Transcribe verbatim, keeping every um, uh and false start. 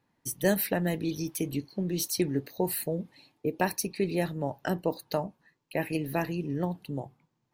L'indice d'inflammabilité du combustible profond est particulièrement important car il varie lentement.